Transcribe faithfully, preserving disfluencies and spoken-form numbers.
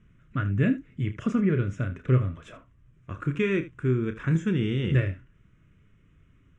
만든 이 퍼서비어런스한테 돌아간 거죠. 아, 그게 그 단순히 네.